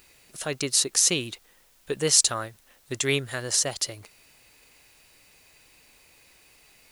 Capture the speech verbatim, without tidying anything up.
if I did succeed, but this time the dream had a setting.